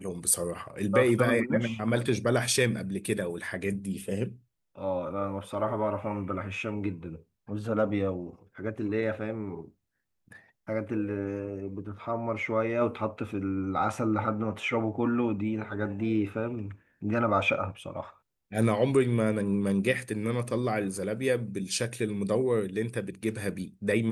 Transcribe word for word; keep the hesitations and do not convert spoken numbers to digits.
لهم بصراحة. الباقي بقى يعني انا ما عملتش بلح شام قبل كده والحاجات دي، فاهم؟ اه لا، انا بصراحة بعرف اعمل بلح الشام جدا، والزلابية والحاجات اللي هي فاهم، الحاجات اللي بتتحمر شوية وتحط في العسل لحد ما تشربه كله، دي الحاجات دي فاهم، دي انا بعشقها بصراحة. انا عمري ما ما نجحت ان انا اطلع الزلابية بالشكل المدور اللي انت بتجيبها بيه دايما.